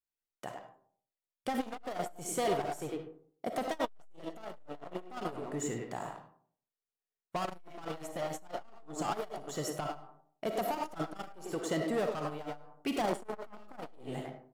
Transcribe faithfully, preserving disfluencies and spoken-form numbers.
Kävi nopeasti selväksi, että tällaisille taidoille oli paljon kysyntää. Valheenpaljastaja sai alkunsa ajatuksesta, että faktan tarkistuksen työkaluja pitäisi olla kaikille.